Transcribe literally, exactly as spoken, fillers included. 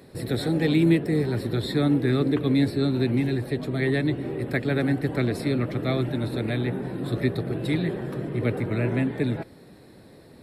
La situación de límites, la situación de dónde comienza y dónde termina el estrecho Magallanes está claramente establecido en los tratados internacionales suscritos por Chile y particularmente en el